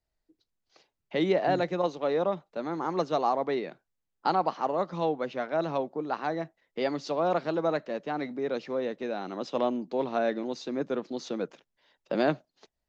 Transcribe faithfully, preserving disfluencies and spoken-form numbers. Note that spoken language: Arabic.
هي آلة كده صغيرة، تمام، عاملة زي العربية. أنا بحركها وبشغلها وكل حاجة. هي مش صغيرة، خلي بالك، كانت يعني كبيرة شوية كده، يعني مثلا طولها يجي نص متر في نص متر. تمام.